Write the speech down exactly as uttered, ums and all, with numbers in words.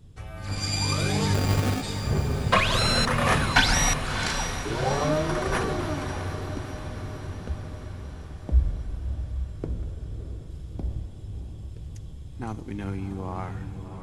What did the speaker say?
Now that we know you are